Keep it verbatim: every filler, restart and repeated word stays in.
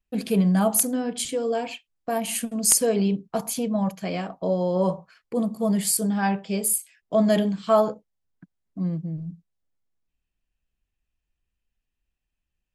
Ülkenin nabzını ölçüyorlar. Ben şunu söyleyeyim, atayım ortaya. O bunu konuşsun herkes. Onların hal... Hı hı.